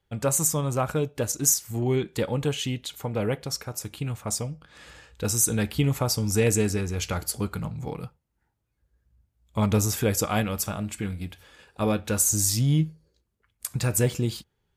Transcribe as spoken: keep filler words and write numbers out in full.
Und das ist so eine Sache, das ist wohl der Unterschied vom Director's Cut zur Kinofassung, dass es in der Kinofassung sehr, sehr, sehr, sehr stark zurückgenommen wurde. Und dass es vielleicht so ein oder zwei Anspielungen gibt. Aber dass sie tatsächlich